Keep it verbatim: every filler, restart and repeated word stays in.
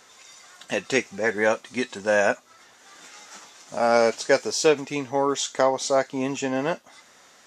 Had to take the battery out to get to that. Uh, it's got the seventeen horse Kawasaki engine in it.